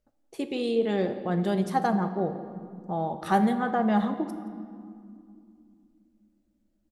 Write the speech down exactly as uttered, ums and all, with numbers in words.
티비를 완전히 차단하고, 어, 가능하다면 한국